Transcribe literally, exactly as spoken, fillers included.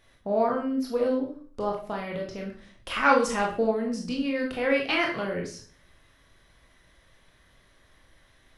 Horns, Will? Bluff fired at him. Cows have horns, deer carry antlers.